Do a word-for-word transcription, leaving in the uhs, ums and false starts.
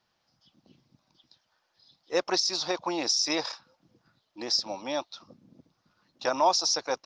É preciso reconhecer, nesse momento, que a nossa secretária